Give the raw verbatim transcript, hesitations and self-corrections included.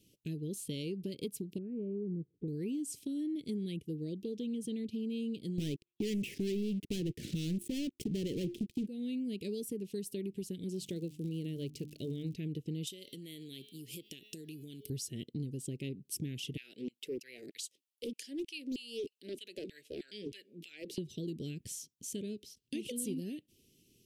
I will say, but it's Y A and the story is fun and like the world building is entertaining and like you're intrigued by the concept that it like keeps you going. Like I will say the first thirty percent was a struggle for me and I like took a long time to finish it. And then like you hit that thirty-one percent and it was like I smashed it out in two or three hours. It kind of gave me, not that I got very far, mm. but vibes of Holly Black's setups. I can see that.